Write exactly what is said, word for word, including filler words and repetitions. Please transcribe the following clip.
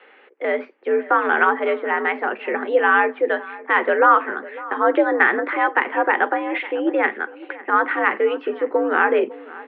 呃，就是放了，然后他就去来买小吃，然后一来二去的，他俩就唠上了。然后这个男的他要摆摊摆到半夜十一点呢，然后他俩就一起去公园里